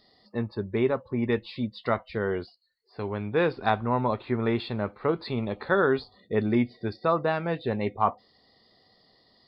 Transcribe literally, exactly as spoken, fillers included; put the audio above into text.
into beta-pleated sheet structures. So when this abnormal accumulation of protein occurs, it leads to cell damage and apoptosis.